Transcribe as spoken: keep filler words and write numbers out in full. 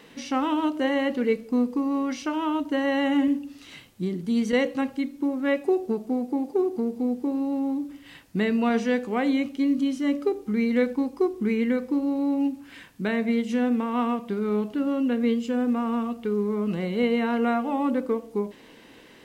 Chantaient, tous les coucous chantaient. Ils disaient tant qu'ils pouvaient coucou, coucou, coucou, coucou. Mais moi je croyais qu'ils disaient coupe-lui le cou, coupe-lui le cou. Ben vite je m'en tourne, tourne, vite je m'en tourne, et à la ronde court, court.